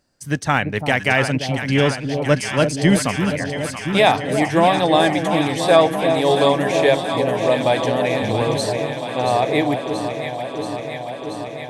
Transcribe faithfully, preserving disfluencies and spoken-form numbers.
the time. They've got guys on cheap deals. Let's let's do something. Yeah, and you're drawing a line between yourself and the old ownership, you know, run by John Angelos. Uh, it would.